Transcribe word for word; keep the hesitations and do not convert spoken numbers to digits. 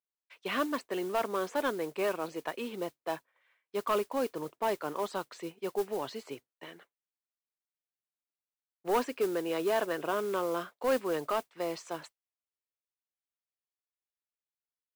ja hämmästelin varmaan sadannen kerran sitä ihmettä, joka oli koitunut paikan osaksi joku vuosi sitten. Vuosikymmeniä järven rannalla, koivujen katveessa,